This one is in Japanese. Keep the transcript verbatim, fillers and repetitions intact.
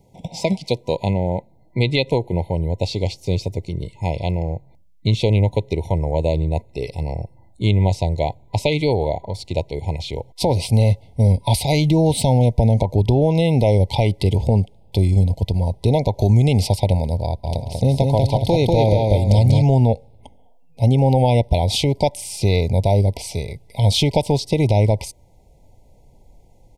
さっきちょっとあの、メディアトークの方に私が出演した時に、はい、あの、印象に残ってる本の話題になって、あの、飯沼さんが浅井亮がお好きだという話を。そうですね。うん。浅井亮さんはやっぱなんかこう同年代が書いてる本というようなこともあって、なんかこう胸に刺さるものがあったんですね。だから例えば何者。何者はやっぱり就活生の大学生、あ就活をしている大学生